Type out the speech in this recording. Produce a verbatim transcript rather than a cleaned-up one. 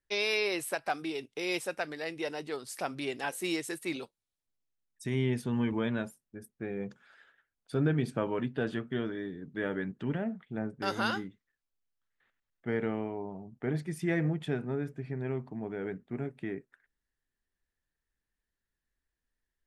Esa también, esa también la de Indiana Jones, también, así, ese estilo. Sí, son muy buenas. Este, son de mis favoritas, yo creo, de, de aventura, las de Ajá. Indy. Pero, pero es que sí hay muchas, ¿no? De este género como de aventura que